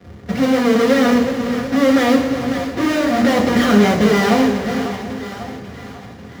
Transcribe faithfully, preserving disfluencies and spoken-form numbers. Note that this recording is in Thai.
พี่ยังรู้หรือยังรู้ไหมเรื่องกลายเป็นข่าวใหญ่ไปแล้ว